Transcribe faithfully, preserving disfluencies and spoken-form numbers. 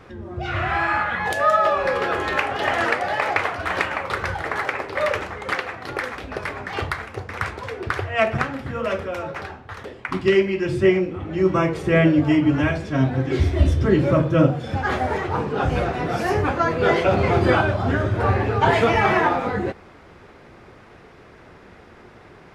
Hey, I kind of feel like uh, you gave me the same new bike stand you gave me last time, because it's, it's pretty fucked up.